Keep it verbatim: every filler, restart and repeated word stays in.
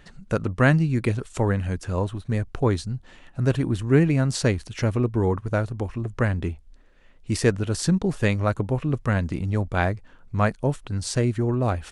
that the brandy you get at foreign hotels was mere poison, and that it was really unsafe to travel abroad without a bottle of brandy. He said that a simple thing like a bottle of brandy in your bag might often save your life.